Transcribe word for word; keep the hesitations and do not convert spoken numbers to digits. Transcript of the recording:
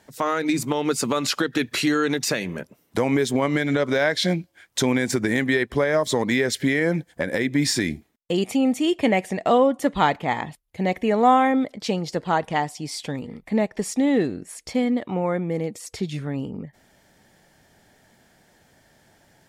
Find these moments of unscripted, pure entertainment. Don't miss one minute of the action. Tune into the N B A playoffs on E S P N and A B C. A T and T connects an ode to podcast. Connect the alarm, change the podcast you stream. Connect the snooze, ten more minutes to dream.